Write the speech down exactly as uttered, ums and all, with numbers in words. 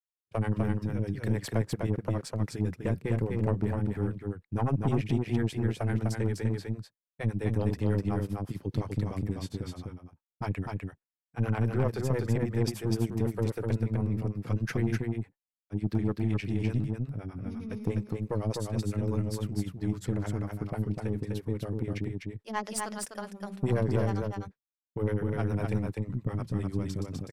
environment, uh, you can expect to be approximately a decade or more behind your, your non-PhD peers in retirement savings, and they don't hear enough people talking about this uh, either. either. And I do have to say, maybe this really differs depending on country you do your PhD in. Uh, I think for us in the Netherlands, we do sort of have retirement savings with our PhD. Yeah, yeah, yeah, exactly. Where, where I, I think, I think perhaps in the U S, it's like